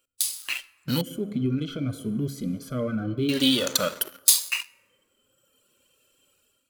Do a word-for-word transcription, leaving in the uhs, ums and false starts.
Nusu ukijumlisha na sudusi ni sawa na mbili ya tatu.